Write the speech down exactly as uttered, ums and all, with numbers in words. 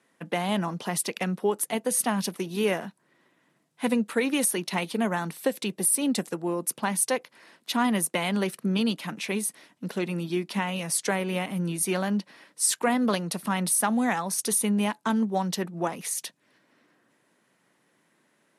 a ban on plastic imports at the start of the year. Having previously taken around fifty percent of the world's plastic, China's ban left many countries, including the U K, Australia and New Zealand, scrambling to find somewhere else to send their unwanted waste.